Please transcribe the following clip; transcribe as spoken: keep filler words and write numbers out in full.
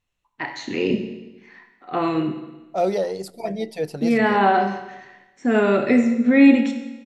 actually. Um, Oh yeah, it's quite near to Italy, isn't it? yeah, so it's really cute.